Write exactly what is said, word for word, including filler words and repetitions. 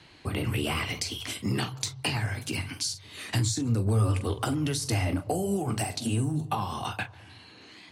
but in reality, not arrogance. And soon the world will understand all that you are.